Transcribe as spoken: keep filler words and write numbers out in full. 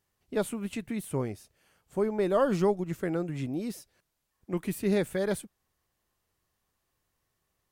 E as substituições? Foi o melhor jogo de Fernando Diniz no que se refere a